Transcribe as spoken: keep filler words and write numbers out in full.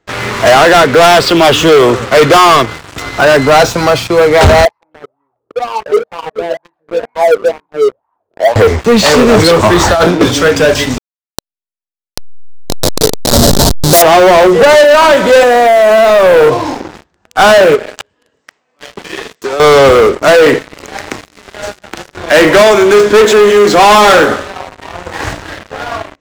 Hey, I got glass in my shoe. Hey, Dom. I got glass in my shoe. I got that. Hey, this shit is gonna freestyle in Detroit tattoo. Oh, wait, I get. Hey. Dude. Hey. Hey, Golden, this picture of you's hard.